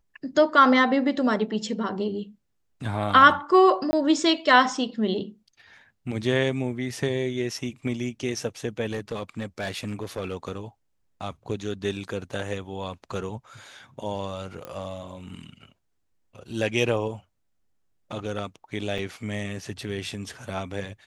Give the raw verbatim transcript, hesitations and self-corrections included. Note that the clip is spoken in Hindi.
तो कामयाबी भी तुम्हारी पीछे भागेगी। हाँ हाँ। आपको मूवी से क्या सीख मिली? मुझे मूवी से ये सीख मिली कि सबसे पहले तो अपने पैशन को फॉलो करो। आपको जो दिल करता है वो आप करो। और अम, लगे रहो। अगर आपकी लाइफ में सिचुएशंस खराब है